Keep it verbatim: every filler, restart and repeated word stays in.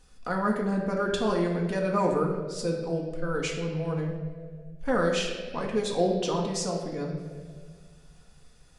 "I reckon I'd better tell you and get it over," said old Parrish one morning. Parrish, quite his old jaunty self again.